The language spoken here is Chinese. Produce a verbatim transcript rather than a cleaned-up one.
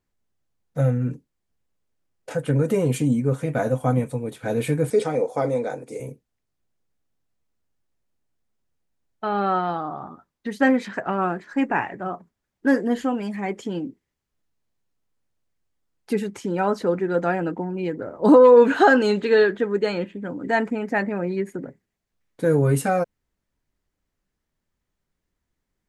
嗯，它整个电影是以一个黑白的画面风格去拍的，是一个非常有画面感的电影。呃，就是但是是黑呃是黑白的，那那说明还挺就是挺要求这个导演的功力的。我我不知道您这个这部电影是什么，但听起来挺有意思的。对，我一下